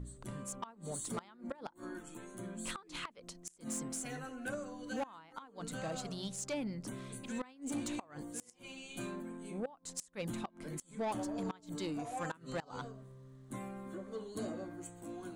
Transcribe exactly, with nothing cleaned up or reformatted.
I want my umbrella. Can't have it, said Simpson. Why, I want to go to the East End. It rains in torrents. What, screamed Hopkins, what am I to do for an umbrella?